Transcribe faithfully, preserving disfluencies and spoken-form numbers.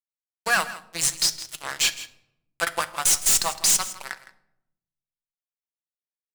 Well, reasoned the thrush, but one must stop somewhere.